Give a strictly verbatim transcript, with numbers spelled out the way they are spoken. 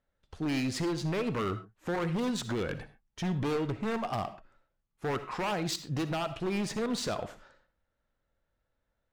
please his neighbor for his good, to build him up. For Christ did not please himself,